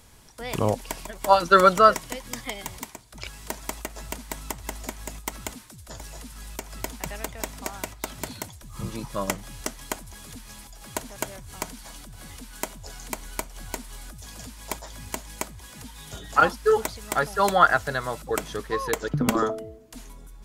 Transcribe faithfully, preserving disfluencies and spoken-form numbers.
Quick. No. Monster, what's up? I gotta go pause. M G Con. Gotta go pause. I still, I still want F N M L four to showcase it like tomorrow.